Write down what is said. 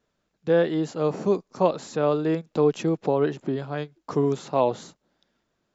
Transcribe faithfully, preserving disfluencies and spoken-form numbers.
there is a food court selling Teochew Porridge behind Cruz's house